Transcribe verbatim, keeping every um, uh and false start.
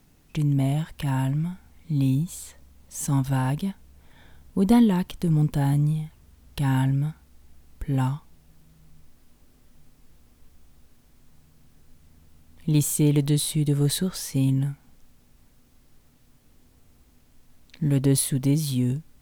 d'une mer calme, lisse, sans vagues, ou d'un lac de montagne calme, plat. Lissez le dessus de vos sourcils, le dessous des yeux,